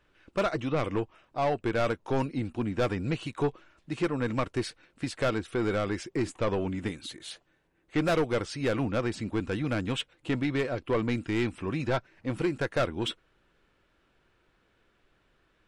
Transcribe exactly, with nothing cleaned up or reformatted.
Para ayudarlo a operar con impunidad en México, dijeron el martes fiscales federales estadounidenses. Genaro García Luna, de cincuenta y un años, quien vive actualmente en Florida, enfrenta cargos